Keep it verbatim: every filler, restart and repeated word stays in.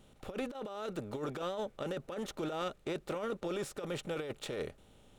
ફરીદાબાદ, ગુડગાંવ અને પંચકુલા એ ત્રણ police commissionerate છે.